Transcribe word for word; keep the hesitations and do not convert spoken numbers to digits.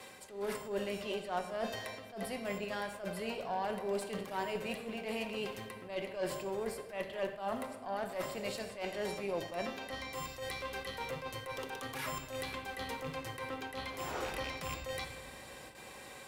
Store खोलने की इजाज़त। सब्जी मंडियाँ, सब्जी और गोश्त की दुकानें भी खुली रहेंगी। मेडिकल स्टोर्स, पेट्रोल पंप और वैक्सीनेशन सेंटर्स भी ओपन।